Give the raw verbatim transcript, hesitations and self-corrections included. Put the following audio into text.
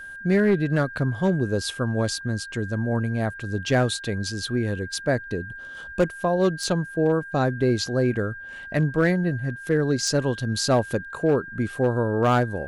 Mary did not come home with us from Westminster the morning after the joustings as we had expected, but followed some four or five days later, and Brandon had fairly settled himself at court before her arrival.